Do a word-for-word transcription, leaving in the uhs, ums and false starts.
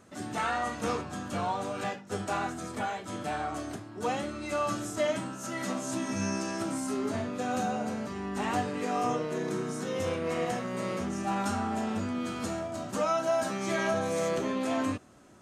Down, don't let the bastards grind you down. When your senses soon surrender and you're losing every time, brother, just remember.